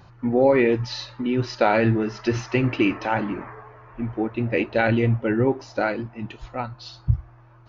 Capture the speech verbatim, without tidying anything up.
Voigt's new style was distinctly Italian, importing the Italian Baroque style into France.